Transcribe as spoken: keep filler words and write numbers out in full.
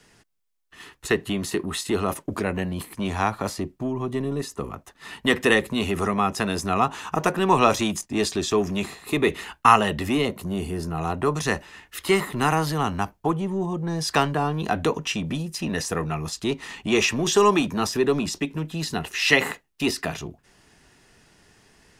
Předtím si už stihla v ukradených knihách asi půl hodiny listovat. Některé knihy v hromádce neznala a tak nemohla říct, jestli jsou v nich chyby, ale dvě knihy znala dobře. V těch narazila na podivuhodné, skandální a do očí bijící nesrovnalosti, jež muselo mít na svědomí spiknutí snad všech tiskařů.